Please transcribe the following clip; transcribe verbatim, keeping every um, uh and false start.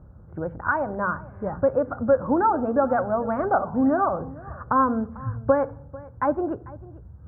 situation. I am not. Yeah. But if, but who knows? Maybe I'll get real Rambo. Who knows? Um, but I think. It,